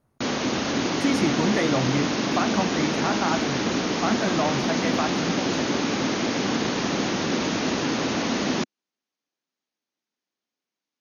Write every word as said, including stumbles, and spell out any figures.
支持本地農業，反抗地產霸權，反對浪費嘅發展工程。